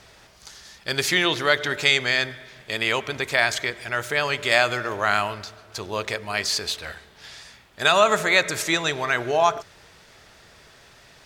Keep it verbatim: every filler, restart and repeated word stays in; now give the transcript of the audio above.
And the funeral director came in, and he opened the casket, and our family gathered around to look at my sister. And I'll never forget the feeling when I walked